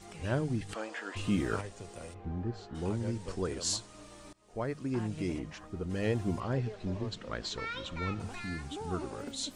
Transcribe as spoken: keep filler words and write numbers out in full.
Now we find her here, in this lonely place, quietly engaged with a man whom I have convinced myself is one of Hume's murderers.